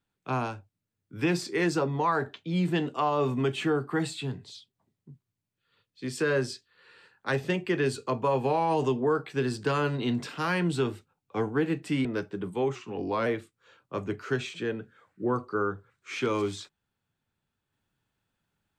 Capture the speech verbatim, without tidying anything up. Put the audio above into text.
uh, this is a mark even of mature Christians. She says, I think it is above all the work that is done in times of aridity that the devotional life of the Christian worker shows